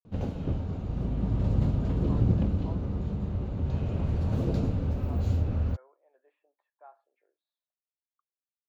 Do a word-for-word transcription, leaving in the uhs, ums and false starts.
addition to passengers.